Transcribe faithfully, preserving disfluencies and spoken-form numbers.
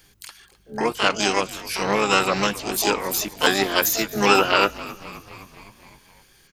با تبلیغات شما را در زمانی که بسیار آسیب‌پذیر هستید مورد هدف